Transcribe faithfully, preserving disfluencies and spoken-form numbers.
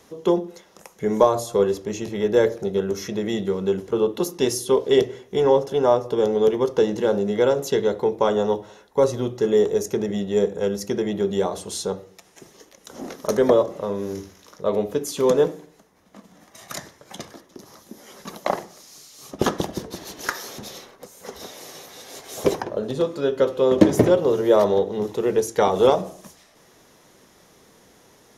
Più in basso le specifiche tecniche e le uscite video del prodotto stesso, e inoltre in alto vengono riportati i tre anni di garanzia che accompagnano quasi tutte le schede video, eh, le schede video di Asus. Abbiamo um, la confezione. Al di sotto del cartonato più esterno troviamo un'ulteriore scatola